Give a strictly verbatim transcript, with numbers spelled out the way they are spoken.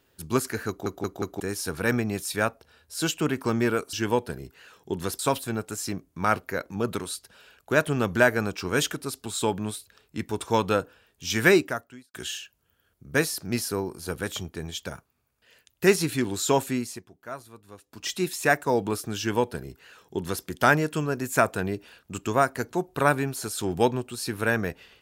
сблъскаха те, съвременният свят също рекламира живота ни от собствената си марка мъдрост, която набляга на човешката способност и подхода «Живей както искаш», без мисъл за вечните неща. Тези философии се показват в почти всяка област на живота ни, от възпитанието на децата ни до това какво правим със свободното си време